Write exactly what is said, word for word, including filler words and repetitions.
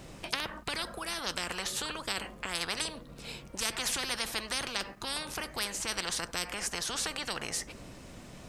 ha procurado darle su lugar a Evelyn, ya que suele defenderla con frecuencia de los ataques de sus seguidores